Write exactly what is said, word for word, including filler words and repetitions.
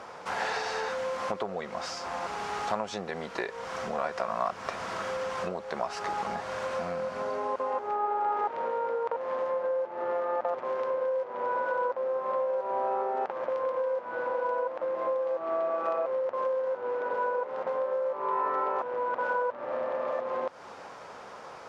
本当思います。楽しんで見てもらえたらなって思ってますけどね。うん